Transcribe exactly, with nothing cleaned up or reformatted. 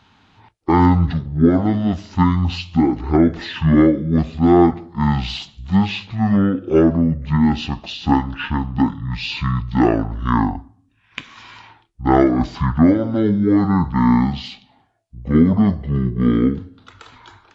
And one of the things that helps you out with that is this little AutoDS extension that you see down here. Now, if you don't know what it is, go to Google